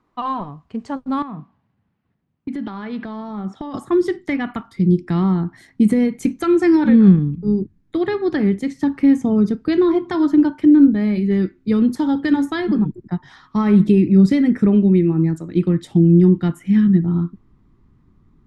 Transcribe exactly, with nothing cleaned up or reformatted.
아, 괜찮아. 이제 나이가 서, 삼십 대가 딱 되니까 이제 직장 생활을 음, 그래도 또래보다 일찍 시작해서 이제 꽤나 했다고 생각했는데 이제 연차가 꽤나 쌓이고 음. 나니까 아 이게 요새는 그런 고민 많이 하잖아. 이걸 정년까지 해야 하나.